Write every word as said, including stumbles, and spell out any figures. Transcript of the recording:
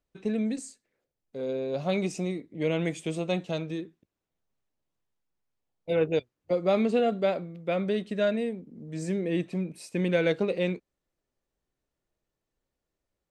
Üretelim biz. Ee, hangisini yönelmek istiyorsa zaten kendi. Evet, evet. Ben ben mesela ben, ben belki de hani bizim eğitim sistemiyle alakalı en